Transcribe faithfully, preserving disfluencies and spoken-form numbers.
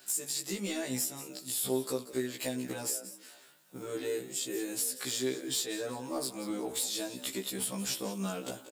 Hissedici değil mi ya? İnsan soluk alıp verirken biraz böyle şey, sıkıcı şeyler olmaz mı? Böyle oksijen tüketiyor sonuçta onlar da.